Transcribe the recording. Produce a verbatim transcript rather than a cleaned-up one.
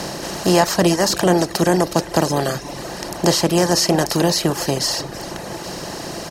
Hi ha ferides que la natura no pot perdonar. Deixaria de ser natura si ho fes.